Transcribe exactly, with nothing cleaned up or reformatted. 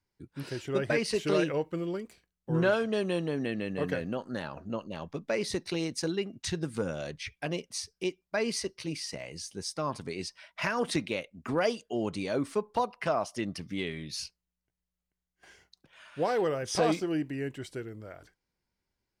Okay, should I, hit, should I open the link? Or... No, no, no, no, no, no, no, okay. no, not now, not now. But basically, it's a link to The Verge, and it's it basically says, the start of it is how to get great audio for podcast interviews. Why would I possibly so, be interested in that?